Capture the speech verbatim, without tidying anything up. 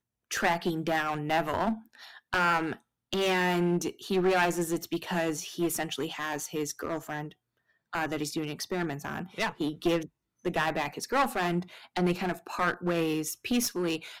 tracking down Neville. Um, and he realizes it's because he essentially has his girlfriend uh, that he's doing experiments on. Yeah. He gives the guy back his girlfriend, and they kind of part ways peacefully.